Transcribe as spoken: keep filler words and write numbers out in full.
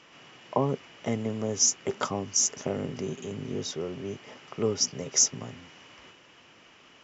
All anonymous accounts currently in use will be closed next month